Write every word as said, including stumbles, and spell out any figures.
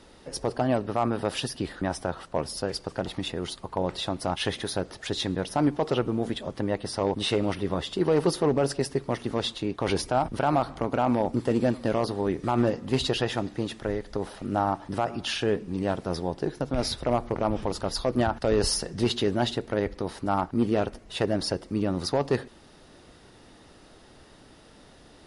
Spotkania odbywamy we wszystkich miastach w Polsce. Spotkaliśmy się już z około tysiąc sześćset przedsiębiorcami po to, żeby mówić o tym, jakie są dzisiaj możliwości. I województwo lubelskie z tych możliwości korzysta. W ramach programu Inteligentny Rozwój mamy dwieście sześćdziesiąt pięć projektów na dwa i trzy miliarda złotych. Natomiast w ramach programu Polska Wschodnia to jest dwieście jedenaście projektów na miliard siedemset milionów złotych.